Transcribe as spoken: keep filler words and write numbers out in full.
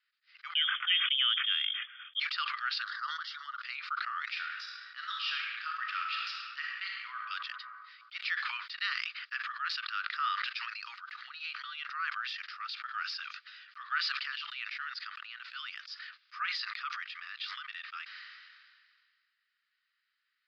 You tell Progressive how much you want to pay for car insurance, and they'll show you coverage options that fit your budget. Get your quote today at Progressive dot com to join the over twenty-eight million drivers who trust Progressive. Progressive Casualty Insurance Company and Affiliates. Price and coverage match limited by...